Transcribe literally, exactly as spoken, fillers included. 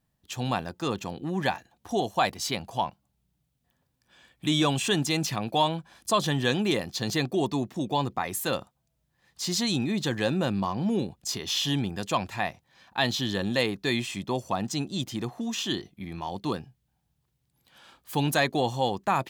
充满了各种污染、破坏的现况。利用瞬间强光，造成人脸呈现过度曝光的白色，其实隐喻着人们盲目且失明的状态，暗示人类对于许多环境议题的忽视与矛盾。风灾过后，大批